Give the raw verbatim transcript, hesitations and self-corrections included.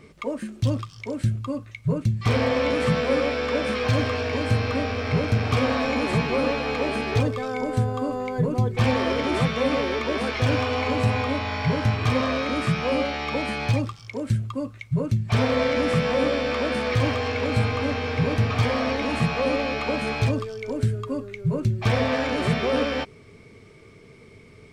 push, push, push, push, push,